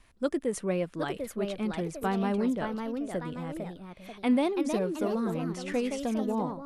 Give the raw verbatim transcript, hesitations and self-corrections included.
Look at this ray of light which enters by my window, said the abbot, and then observe the lines traced on the wall.